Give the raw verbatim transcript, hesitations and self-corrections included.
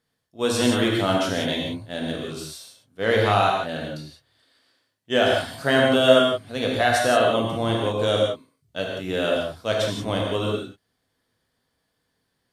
was in recon training, and it was very hot, and yeah, cramped up. I think I passed out at one point, woke up at the uh, collection point. Well, the,